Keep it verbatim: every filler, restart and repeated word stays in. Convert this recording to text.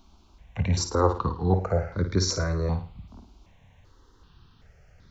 Приставка око. Описание.